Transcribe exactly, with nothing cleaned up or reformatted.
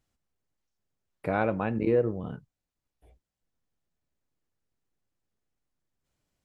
Cara, maneiro, mano.